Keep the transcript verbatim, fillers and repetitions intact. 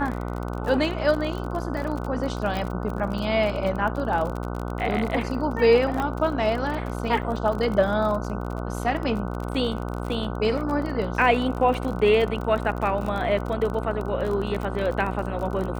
Eu nem, eu nem considero coisa estranha, porque pra mim é, é natural. Eu não consigo ver uma panela sem encostar o dedão, sem... sério mesmo. Sim, sim. Pelo amor de Deus. Aí encosta o dedo, encosta a palma. É, quando eu vou fazer, eu ia fazer, eu tava fazendo alguma coisa no